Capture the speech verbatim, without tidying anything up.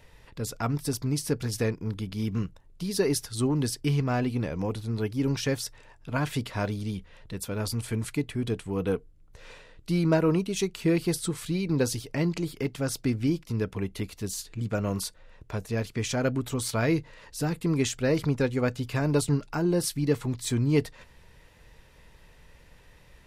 das Amt des Ministerpräsidenten gegeben. Dieser ist Sohn des ehemaligen ermordeten Regierungschefs Rafik Hariri, der zweitausendfünf getötet wurde. Die maronitische Kirche ist zufrieden, dass sich endlich etwas bewegt in der Politik des Libanons. Patriarch Beshara Boutros-Ghali sagt im Gespräch mit Radio Vatikan, dass nun alles wieder funktioniert.